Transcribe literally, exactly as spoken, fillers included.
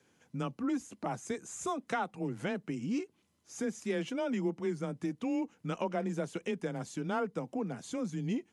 Dans plus passé cent quatre-vingts pays, ce siège là li représente tout dans organisation internationale tant que Nations Unies,